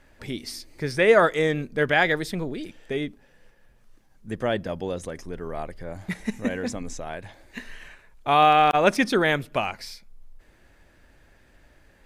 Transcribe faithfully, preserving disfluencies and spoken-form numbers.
piece because they are in their bag every single week. They they probably double as like Literotica writers on the side. Uh, let's get to Rams Bucks.